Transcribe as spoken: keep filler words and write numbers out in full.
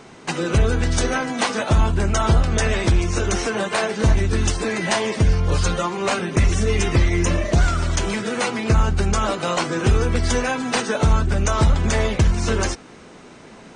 Dırı biçilen gece adına mey, sıra sıra derler düzdü hey, boş adamlar bizliydi. Yürürüm inadına kaldırı biçilen gece adına mey, sıra